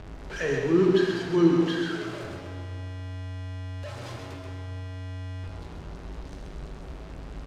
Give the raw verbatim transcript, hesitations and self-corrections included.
Hey, woot, woot.